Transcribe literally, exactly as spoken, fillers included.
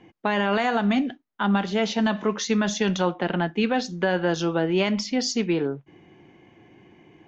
Paral·lelament, emergeixen aproximacions alternatives de desobediència civil.